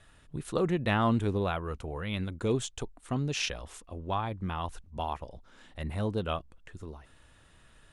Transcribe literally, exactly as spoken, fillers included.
We floated down to the laboratory, and the ghost took from the shelf a wide-mouthed bottle and held it up to the light.